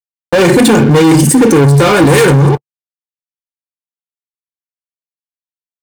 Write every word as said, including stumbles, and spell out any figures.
Oye, escucha, me dijiste que te gustaba leer, ¿no?